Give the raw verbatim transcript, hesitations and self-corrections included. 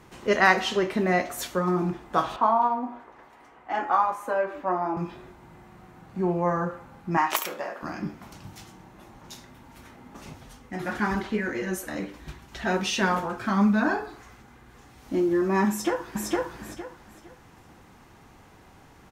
It actually connects from the hall and also from your master bedroom. And behind here is a tub shower combo in your master. master, master.